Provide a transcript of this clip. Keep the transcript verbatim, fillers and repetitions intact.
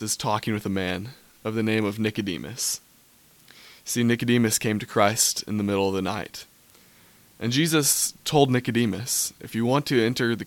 is talking with a man of the name of Nicodemus. See, Nicodemus came to Christ in the middle of the night. And Jesus told Nicodemus, if you want to enter the